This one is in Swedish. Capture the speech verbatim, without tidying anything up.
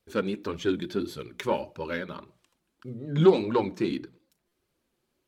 för nitton till tjugo tusen kvar på arenan. Lång, lång tid.